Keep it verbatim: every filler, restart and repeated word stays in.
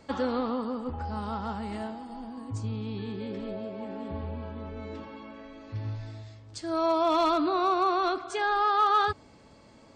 나도 가야지 저 목자